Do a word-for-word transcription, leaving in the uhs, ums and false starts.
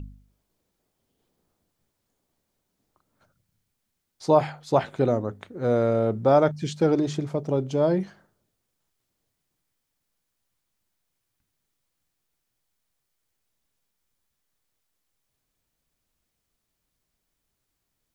صح صح كلامك. أه بالك تشتغل إشي الفترة الجاي؟